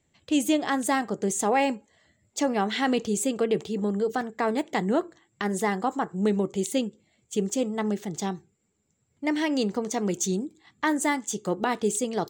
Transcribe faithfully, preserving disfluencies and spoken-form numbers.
thì riêng An Giang có tới sáu em. Trong nhóm hai mươi thí sinh có điểm thi môn ngữ văn cao nhất cả nước, An Giang góp mặt mười một thí sinh, chiếm trên năm mươi phần trăm. Năm hai nghìn không trăm mười chín, An Giang chỉ có ba thí sinh lọt